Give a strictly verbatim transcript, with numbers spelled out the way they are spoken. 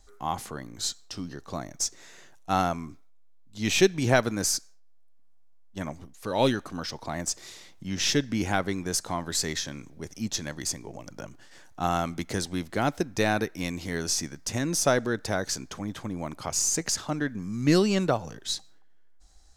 offerings to your clients. Um, you should be having this, you know, for all your commercial clients, you should be having this conversation with each and every single one of them. Um, because we've got the data in here. Let's see, the ten cyber attacks in twenty twenty-one cost six hundred million dollars